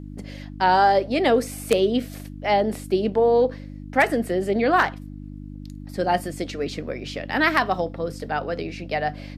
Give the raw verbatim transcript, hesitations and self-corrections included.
uh, you know, safe and stable presences in your life. So that's a situation where you should. And I have a whole post about whether you should get a